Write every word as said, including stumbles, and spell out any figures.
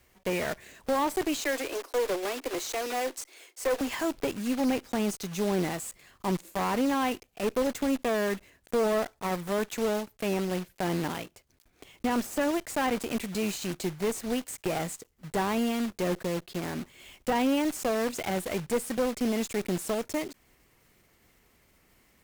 there. We'll also be sure to include a link in the show notes, so we hope that you will make plans to join us on Friday night, April the twenty-third, for our virtual family fun night. Now, I'm so excited to introduce you to this week's guest, Diane Doko Kim. Diane serves as a disability ministry consultant.